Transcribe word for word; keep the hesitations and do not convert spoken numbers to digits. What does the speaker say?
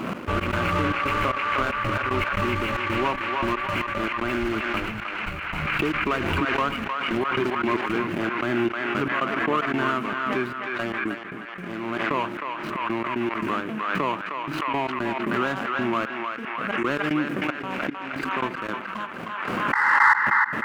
Shaped like two bucks, what is motive, and land about four and a half this time, and land soft, and land bright, soft, small man, dressed in white, wearing a skull cap.